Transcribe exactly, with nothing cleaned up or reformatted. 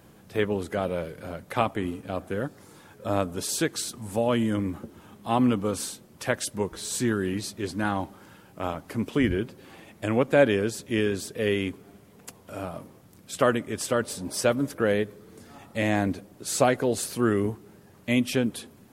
table has got a, a copy out there. Uh, the six-volume omnibus textbook series is now uh, completed, and what that is is a uh, starting. It starts in seventh grade and cycles through ancient